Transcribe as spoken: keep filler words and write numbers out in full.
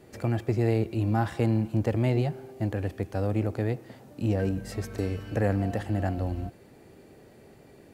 Es una especie de imagen intermedia entre el espectador y lo que ve, y ahí se esté realmente generando un,